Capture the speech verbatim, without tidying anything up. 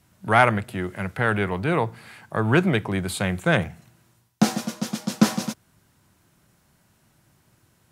Radamacue and a paradiddle diddle are rhythmically the same thing.